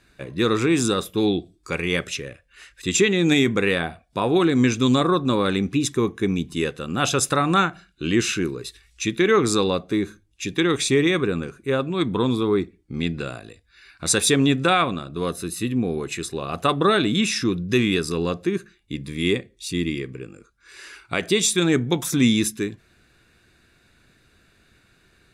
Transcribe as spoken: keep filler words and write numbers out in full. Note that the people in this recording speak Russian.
Держись за стул крепче. В течение ноября по воле Международного олимпийского комитета наша страна лишилась четырех золотых, четырех серебряных и одной бронзовой медали. А совсем недавно, двадцать седьмого числа, отобрали еще две золотых и две серебряных. Отечественные бобслеисты